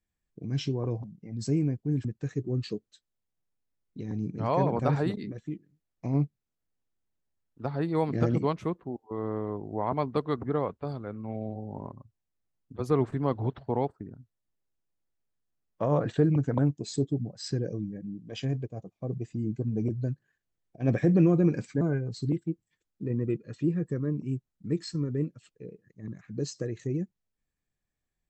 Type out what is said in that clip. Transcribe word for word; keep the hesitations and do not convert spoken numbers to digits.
وماشي وراهم، يعني زي ما يكون الفيلم متاخد وان شوت. يعني اه، الكلام، هو انت ده عارف، ما, حقيقي. ما في. اه. ده حقيقي، هو متاخد يعني وان شوت و... وعمل ضجة كبيرة وقتها لأنه بذلوا فيه مجهود خرافي يعني. اه الفيلم كمان قصته مؤثره قوي، يعني المشاهد بتاعت الحرب فيه جامده جدا. انا بحب النوع ده من الافلام يا صديقي، لان بيبقى فيها كمان ايه، ميكس ما بين أف... يعني احداث تاريخيه